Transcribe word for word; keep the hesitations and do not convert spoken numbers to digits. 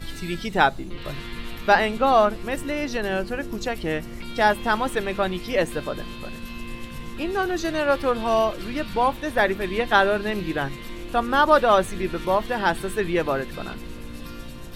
الکتریکی تبدیل میکنه و انگار مثل یه ژنراتور کوچکه که از تماس مکانیکی استفاده میکنه. این نانو ژنراتورها روی بافت ظریف ریه قرار نمیگیرن تا مبادا آسیبی به بافت حساس ریه وارد کنن.